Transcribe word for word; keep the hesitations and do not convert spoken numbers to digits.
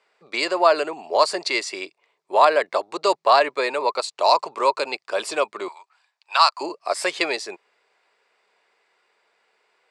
బీదవాళ్లను మోసం చేసి వాళ్ళ డబ్బుతో పారిపోయిన ఒక స్టాక్ బ్రోకర్ని కలిసినప్పుడు నాకు అసహ్యమేసింది.